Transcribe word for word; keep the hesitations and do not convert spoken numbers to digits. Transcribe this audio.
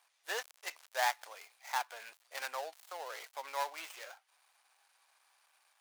This exactly happened in an old story from Norwegia.